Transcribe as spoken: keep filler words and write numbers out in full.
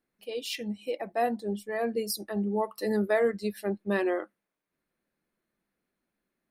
On occasion he abandoned realism and worked in a very different manner.